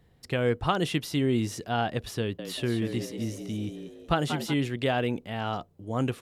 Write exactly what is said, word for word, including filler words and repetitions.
Let's go Partnership Series uh, episode two. This is the Partnership Series regarding our wonderful